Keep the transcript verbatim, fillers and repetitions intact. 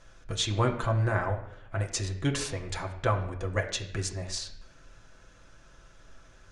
But she won't come now, and it is a good thing to have done with the wretched business.